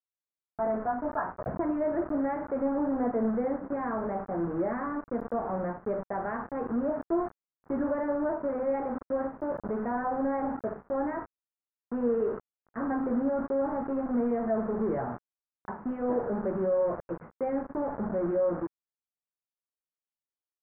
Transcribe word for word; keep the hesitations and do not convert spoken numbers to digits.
Para entonces, para a nivel regional tenemos una tendencia a una estabilidad, ¿cierto? A una cierta baja, y esto, sin lugar a dudas, se debe al esfuerzo de cada una de las personas que han mantenido todas aquellas medidas de autocuidado. Ha sido un periodo extenso, un periodo